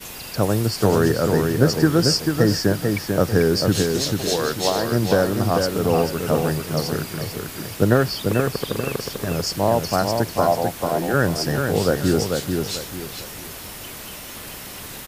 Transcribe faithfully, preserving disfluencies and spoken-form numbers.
telling the story of a mischievous patient of his who was lying in bed in the hospital recovering from surgery. The nurse, the nurse, and a small plastic bottle for a urine sample that he was that he was